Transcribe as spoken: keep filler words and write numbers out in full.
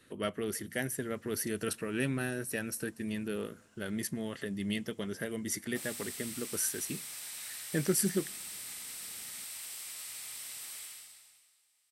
va a producir cáncer, va a producir otros problemas, ya no estoy teniendo el mismo rendimiento cuando salgo en bicicleta, por ejemplo, cosas así. Entonces lo